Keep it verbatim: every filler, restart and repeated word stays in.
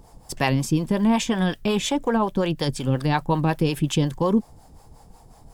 Transparency International, eșecul autorităților de a combate eficient corupția